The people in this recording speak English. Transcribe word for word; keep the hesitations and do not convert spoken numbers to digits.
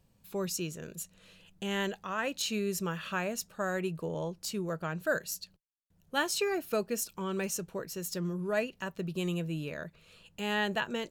four seasons, and I choose my highest priority goal to work on first. Last year, I focused on my support system right at the beginning of the year, and that meant